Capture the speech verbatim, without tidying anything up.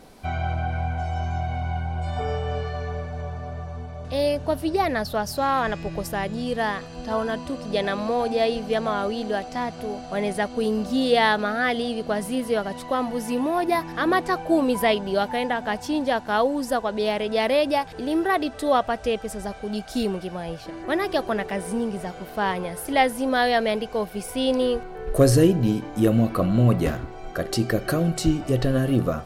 E, kwa vijana swaswa wanapokosa ajira, taona tu kijana mmoja hivi ama wawili watatu wanaweza kuingia mahali hivi kwa zizi wakachukua mbuzi moja ama hata kumi zaidi, wakaenda wakachinja wakauza kwa bei reja reja ili mradi tu wapate pesa za kujikimu kimaisha. Wanawake wako na kazi nyingi za kufanya, si lazima awe ameandika ofisini. Kwa zaidi ya mwaka mmoja katika kaunti ya Tana River,